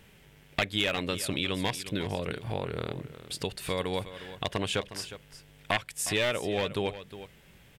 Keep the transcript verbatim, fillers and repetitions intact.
ageranden som Elon Musk nu har, har stått för då, att han har köpt aktier och då